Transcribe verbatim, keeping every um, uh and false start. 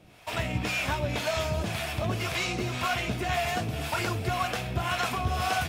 Maybe how we love, when you meet your buddy Dan, where you going by the board?